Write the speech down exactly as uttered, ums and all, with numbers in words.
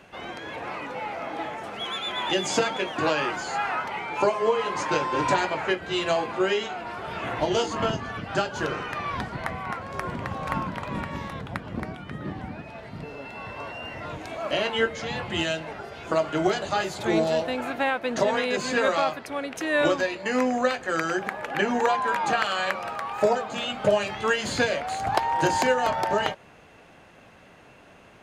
In second place, from Williamston, the time of fifteen oh three, Elizabeth Dutcher. And your champion from DeWitt High School, stranger things have happened, Jimmy, if you rip off a twenty-two. With a new record, new record time, fourteen point three six. DeSera break.